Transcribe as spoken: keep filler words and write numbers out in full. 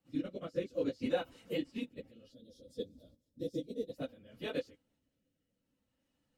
y uno coma seis obesidad, el triple que en los años ochenta. ¿De seguir en esta tendencia? De seguir.